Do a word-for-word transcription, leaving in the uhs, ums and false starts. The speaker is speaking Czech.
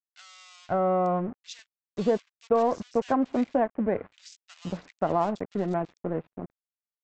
uh, že to, to, kam jsem se jakoby dostala, řekněme, ačkoliv